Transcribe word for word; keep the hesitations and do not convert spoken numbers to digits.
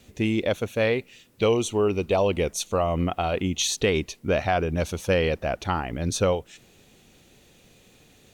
The F F A, those were the delegates from uh, each state that had an F F A at that time. And so